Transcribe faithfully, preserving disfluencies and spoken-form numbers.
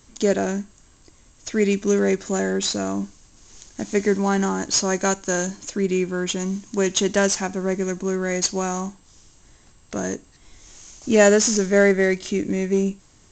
get a three D Blu-ray player, so I figured why not. So I got the three D version, which it does have the regular Blu-ray as well. But yeah, this is a very, very cute movie.